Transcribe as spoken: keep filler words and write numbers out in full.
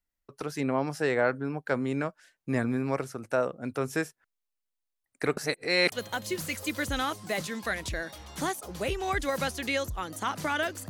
nosotros y no vamos a llegar al mismo camino ni al mismo resultado. Entonces, creo que se... Eh... With up to sixty percent off bedroom furniture. Plus, way more doorbuster deals on top products